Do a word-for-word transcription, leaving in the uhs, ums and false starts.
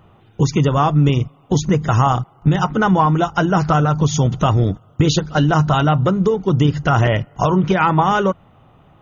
उसके जवाब में उसने कहा, मैं अपना मामला अल्लाह ताला को सौंपता हूँ। बेशक अल्लाह ताला बंदों को देखता है और उनके अमाल और